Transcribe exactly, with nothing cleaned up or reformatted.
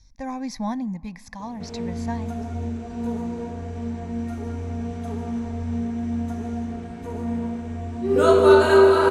They're always wanting the big scholars to recite. No,